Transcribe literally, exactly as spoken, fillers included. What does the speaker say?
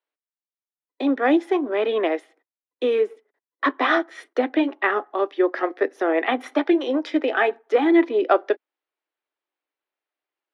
Embracing readiness is about stepping out of your comfort zone and stepping into the identity of the